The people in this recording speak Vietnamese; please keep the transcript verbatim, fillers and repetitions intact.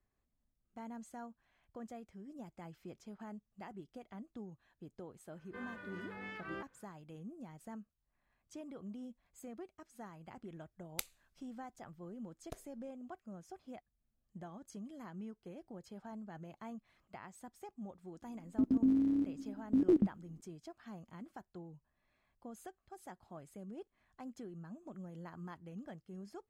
Ba năm sau, con trai thứ nhà tài phiệt Chê Hoan đã bị kết án tù vì tội sở hữu ma túy và bị áp giải đến nhà giam. Trên đường đi, xe buýt áp giải đã bị lật đổ khi va chạm với một chiếc xe ben bất ngờ xuất hiện. Đó chính là mưu kế của Chê Hoan và mẹ anh đã sắp xếp một vụ tai nạn giao thông để Chê Hoan được tạm đình chỉ chấp hành án phạt tù. Cố sức thoát ra khỏi xe buýt, anh chửi mắng một người lạ mặt đến gần cứu giúp